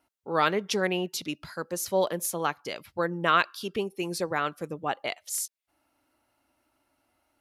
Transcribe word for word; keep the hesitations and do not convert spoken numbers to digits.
We're on a journey to be purposeful and selective. We're not keeping things around for the what ifs.